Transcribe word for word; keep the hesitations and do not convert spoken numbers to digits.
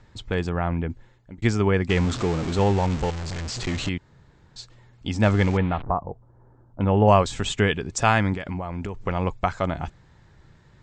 players around him, and because of the way the game was going, it was all long balls against two huge. He's never going to win that battle. And although I was frustrated at the time and getting wound up, when I look back on it, I